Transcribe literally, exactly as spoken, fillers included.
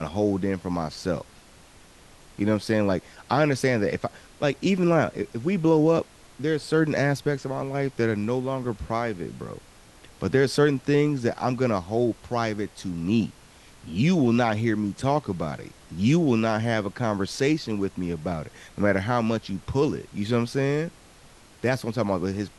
hold in for myself. You know what I'm saying? Like, I understand that if I, like, even now, if we blow up, there's certain aspects of my life that are no longer private, bro. But there's certain things that I'm going to hold private to me. You will not hear me talk about it. You will not have a conversation with me about it, no matter how much you pull it. You see what I'm saying? That's what I'm talking about, his